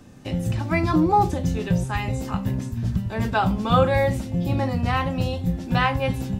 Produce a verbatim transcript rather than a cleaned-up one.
It's covering a multitude of science topics. Learn about motors, human anatomy, magnets,